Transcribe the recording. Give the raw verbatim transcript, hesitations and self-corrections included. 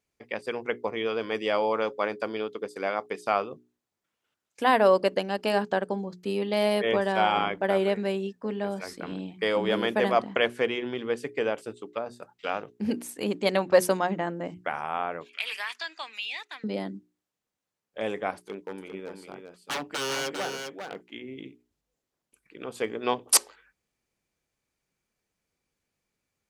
que hacer un recorrido de media hora o cuarenta minutos que se le haga pesado. Claro, o que tenga que gastar combustible para, para ir en Exactamente, vehículos, exactamente. sí, Que es muy obviamente va a diferente. preferir mil veces quedarse en su casa, claro, Sí, tiene un peso más grande. claro. El gasto en comida también. El gasto en comida, exacto. Aunque, bueno, bueno, aquí, aquí no sé, no,